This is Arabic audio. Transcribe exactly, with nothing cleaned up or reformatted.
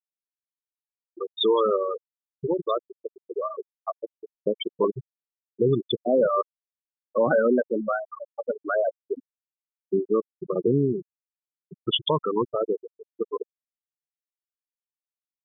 بس هو برضه عارف انت بتبقى حاطط في الماتش برضه لازم في حاجه. هو هيقول لك لما حصلت معايا قبل كده. بالظبط. وبعدين مش فاكر قلت عادي بس